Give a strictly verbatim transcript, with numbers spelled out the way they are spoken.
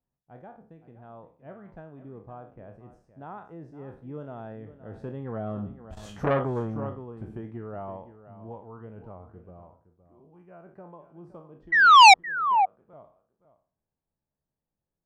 I got to thinking how every time we do a podcast, it's not as if you and I are sitting around struggling to figure out what we're going to talk about. We got to come up with some material.